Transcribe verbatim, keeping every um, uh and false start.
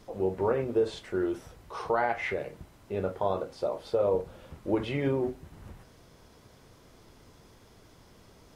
will bring this truth crashing in upon itself. So would you